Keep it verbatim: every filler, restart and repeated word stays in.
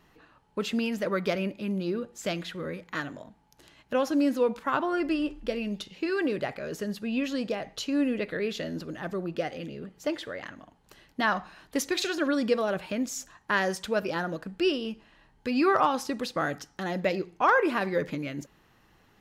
which means that we're getting a new sanctuary animal. It also means that we'll probably be getting two new decos, since we usually get two new decorations whenever we get a new sanctuary animal. Now, this picture doesn't really give a lot of hints as to what the animal could be, but you are all super smart, and I bet you already have your opinions.